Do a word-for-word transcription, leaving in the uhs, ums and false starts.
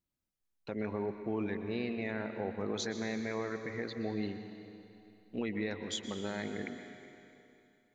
También juego pool en línea o juegos MMORPGs muy, muy viejos, ¿verdad? En el,